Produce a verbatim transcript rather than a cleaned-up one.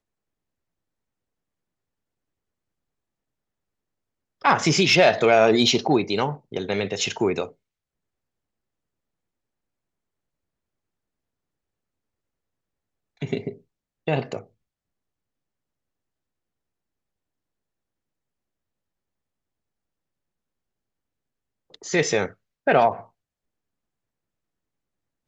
Ah, sì, sì, certo, eh, i circuiti, no? Gli allenamenti a circuito. Certo. Sì, sì. Però,